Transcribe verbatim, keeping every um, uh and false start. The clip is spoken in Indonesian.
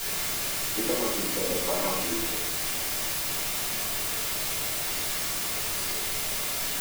kita masih bisa bersama.